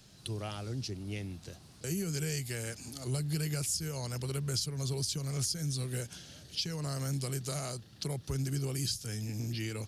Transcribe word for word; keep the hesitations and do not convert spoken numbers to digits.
non c'è niente. Io direi che l'aggregazione potrebbe essere una soluzione, nel senso che c'è una mentalità troppo individualista in giro.